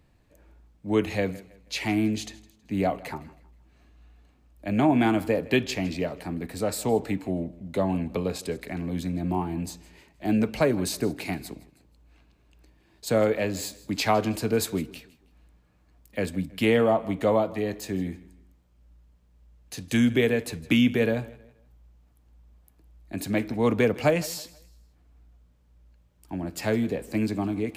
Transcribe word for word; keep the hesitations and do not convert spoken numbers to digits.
would have changed the outcome. And no amount of that did change the outcome, because I saw people going ballistic and losing their minds, and the play was still cancelled. So as we charge into this week, as we gear up, we go out there to, to do better, to be better, and to make the world a better place, I want to tell you that things are going to get